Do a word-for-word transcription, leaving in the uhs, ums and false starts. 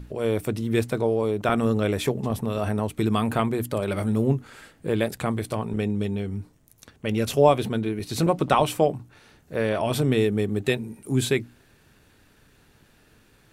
øh, fordi Vestergaard, øh, der er noget en relation og sådan noget, og han har jo spillet mange kampe efter, eller i hvert fald nogen øh, landskampe efterhånden, men, men, øh, men jeg tror, at hvis, man, hvis det sådan var på dagsform, øh, også med, med, med den udsigt,